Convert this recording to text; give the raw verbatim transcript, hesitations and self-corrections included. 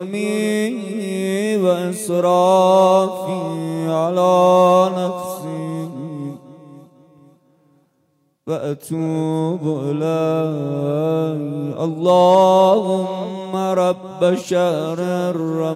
وإسرافي على نفسي وأتوب إليه. اللهم رب شهر